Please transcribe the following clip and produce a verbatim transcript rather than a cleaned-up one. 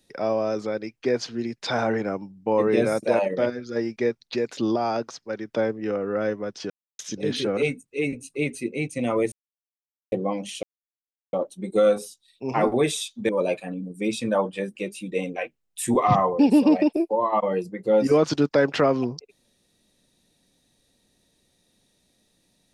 hours and it gets really tiring and It boring. gets And there are tiring. times that you get jet lags by the time you arrive at your Eight, destination. eight, eight, eighteen, eighteen hours a long shot because I hmm wish there were like an innovation that would just get you there in like two hours or like You four hours because want to do time travel?